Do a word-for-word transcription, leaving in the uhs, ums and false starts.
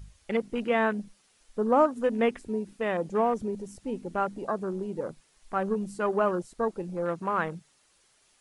and it began, "The love that makes me fair draws me to speak about the other leader, by whom so well is spoken here of mine.